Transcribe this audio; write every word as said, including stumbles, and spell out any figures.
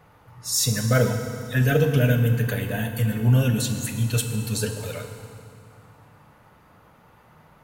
Sin embargo, el dardo claramente caerá en alguno de los infinitos puntos del cuadrado.